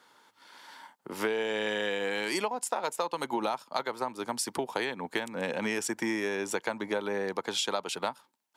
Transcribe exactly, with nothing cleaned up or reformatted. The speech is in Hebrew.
והיא לא רצתה, רצתה אותו מגולח, אגב זה גם סיפור חיינו, כן, אני עשיתי זקן בגלל בקשה של אבא שלך,